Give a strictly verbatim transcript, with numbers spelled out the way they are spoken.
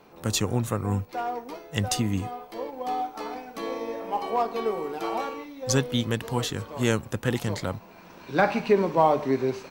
but your own front room and T V. Z B met Porsche here at the Pelican Club. Lucky came about with this